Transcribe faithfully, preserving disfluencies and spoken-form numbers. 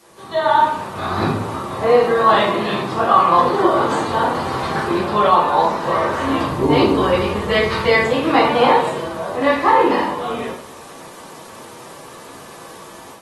Yeah. I didn't realize that you put on all the clothes. You put on all the clothes. Thankfully, because they're, they're taking my pants and they're cutting them.